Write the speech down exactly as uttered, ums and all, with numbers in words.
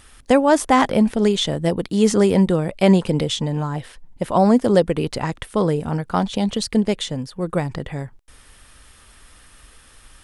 There was that in Felicia that would easily endure any condition in life, if only the liberty to act fully on her conscientious convictions were granted her.